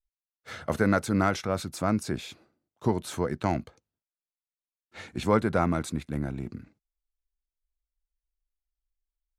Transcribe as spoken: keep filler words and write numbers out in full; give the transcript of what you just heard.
Auf der Nationalstraße zwanzig, kurz vor Étampes. Ich wollte damals nicht länger leben.